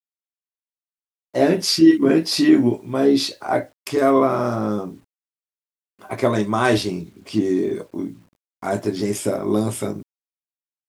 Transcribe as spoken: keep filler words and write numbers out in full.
É antigo, é antigo, mas aquela aquela imagem que o a inteligência lança